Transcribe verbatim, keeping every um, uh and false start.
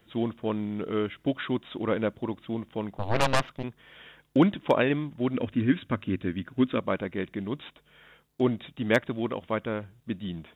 von äh, Spuckschutz oder in der Produktion von Corona-Masken. Und vor allem wurden auch die Hilfspakete wie Kurzarbeitergeld genutzt und die Märkte wurden auch weiter bedient.